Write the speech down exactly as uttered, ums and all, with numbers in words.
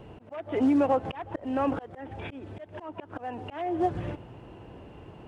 Vote numéro quatre, nombre d'inscrits sept cent quatre-vingt-quinze.